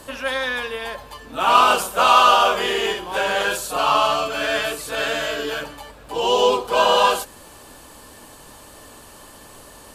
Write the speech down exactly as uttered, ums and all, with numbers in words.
želje, nastavite sa veseljem u kos.